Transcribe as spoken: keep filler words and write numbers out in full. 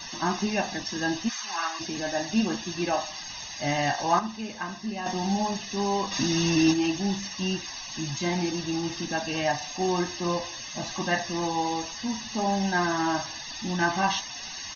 Anche io apprezzo tantissimo la musica dal vivo e ti dirò, eh, ho anche ampliato molto i miei gusti, i generi di musica che ascolto, ho scoperto tutta una, una fascia